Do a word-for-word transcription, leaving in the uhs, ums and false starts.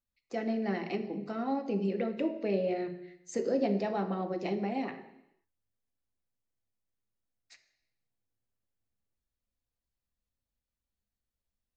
cho nên là em cũng có tìm hiểu đôi chút về à, sữa dành cho bà bầu và cho em bé ạ.